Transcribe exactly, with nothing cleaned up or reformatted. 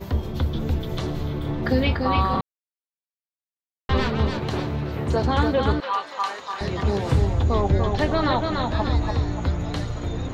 그러니까 진짜 사람들도 다 다르고 그러고 퇴근하고